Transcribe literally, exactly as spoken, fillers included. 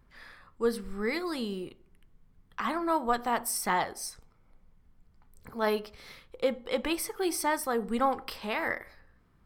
was really, I don't know what that says. Like, it, it basically says, like, we don't care.